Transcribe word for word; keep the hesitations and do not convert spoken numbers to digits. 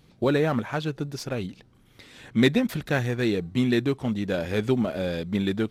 ولا يعمل حاجه ضد اسرائيل. مادام في الكا هذايا بين لي دو كانديدا هذوما بين لي دو